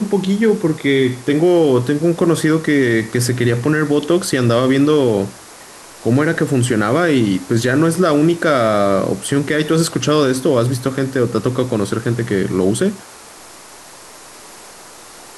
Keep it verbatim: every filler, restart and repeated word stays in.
un poquillo porque tengo, tengo un conocido que, que se quería poner Botox y andaba viendo cómo era que funcionaba y pues ya no es la única opción que hay. ¿Tú has escuchado de esto o has visto gente o te ha tocado conocer gente que lo use?